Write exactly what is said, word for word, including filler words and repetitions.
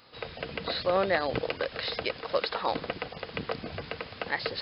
Slowing down a little bit because she's getting close to home. That's just